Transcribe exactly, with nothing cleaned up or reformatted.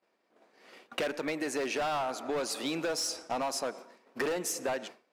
Quero também desejar as boas-vindas à nossa grande cidade